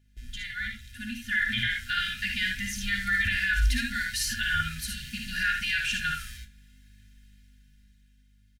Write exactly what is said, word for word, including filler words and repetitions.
January twenty-third. Um, again, this year we're going to have two groups, um, so people have the option of